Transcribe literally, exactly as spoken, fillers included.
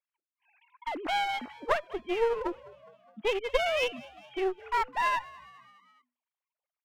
What to do? Day to day. To